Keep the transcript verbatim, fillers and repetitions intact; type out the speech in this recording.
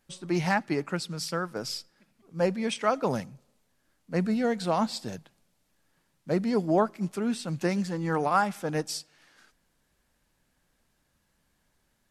to be happy at Christmas service. Maybe you're struggling. Maybe you're exhausted. Maybe you're working through some things in your life and it's